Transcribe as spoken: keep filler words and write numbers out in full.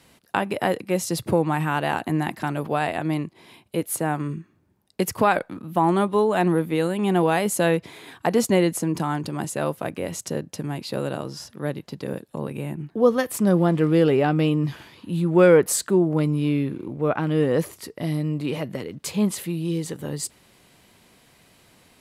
I, I guess just pour my heart out in that kind of way. I mean, it's um, it's quite vulnerable and revealing in a way. So I just needed some time to myself, I guess, to to make sure that I was ready to do it all again. Well, that's no wonder, really. I mean, you were at school when you were unearthed, and you had that intense few years of those